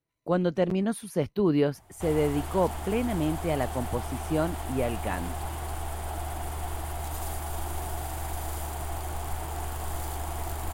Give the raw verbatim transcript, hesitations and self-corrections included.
Cuando terminó sus estudios, se dedicó plenamente a la composición y al canto.